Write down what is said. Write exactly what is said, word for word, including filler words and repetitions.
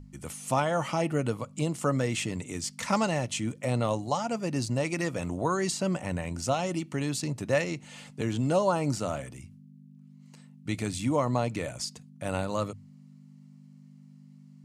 The fire hydrant of information is coming at you, and a lot of it is negative and worrisome and anxiety-producing. Today, there's no anxiety because you are my guest, and I love it.